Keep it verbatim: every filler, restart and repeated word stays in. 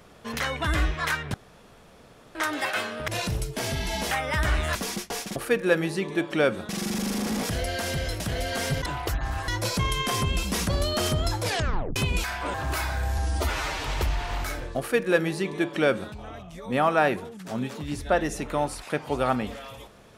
On fait de la musique de club. On fait de la musique de club, mais en live, on n'utilise pas des séquences préprogrammées.